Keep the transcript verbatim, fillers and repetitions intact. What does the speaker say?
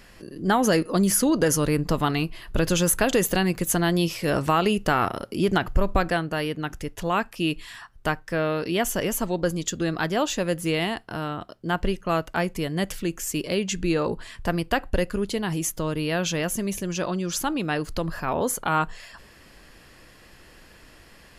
naozaj oni sú dezorientovaní, pretože z každej strany, keď sa na nich valí tá jednak propaganda, jednak tie tlaky, tak ja sa, ja sa vôbec nečudujem. A ďalšia vec je, napríklad aj tie Netflixy, há bé ó, tam je tak prekrútená história, že ja si myslím, že oni už sami majú v tom chaos a